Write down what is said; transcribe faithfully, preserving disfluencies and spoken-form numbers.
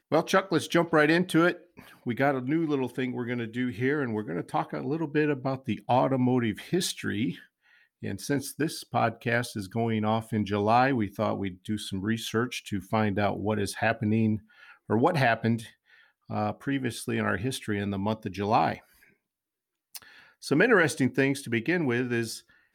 Well, Chuck, let's jump right into it. We got a new little thing we're going to do here, and we're going to talk a little bit about the automotive history. And since this podcast is going off in July, we thought we'd do some research to find out what is happening or what happened uh, previously in our history in the month of July. Some interesting things to begin with is